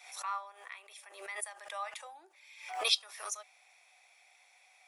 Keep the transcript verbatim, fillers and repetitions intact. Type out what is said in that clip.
Frauen eigentlich von immenser Bedeutung, nicht nur für unsere